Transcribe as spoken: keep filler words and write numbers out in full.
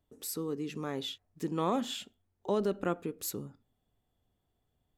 A pessoa diz mais de nós ou da própria pessoa?